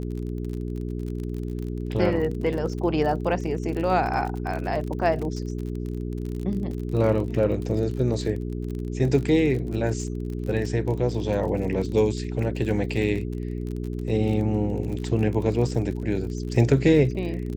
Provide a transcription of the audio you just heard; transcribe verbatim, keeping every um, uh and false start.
de, Claro, de la oscuridad, por así decirlo, a, a- a la época de luces. Ujú. claro, claro. Entonces, pues no sé. Siento que las tres épocas, o sea, bueno, las dos y con la que yo me quedé, em, son épocas bastante curiosas. Siento que Sí,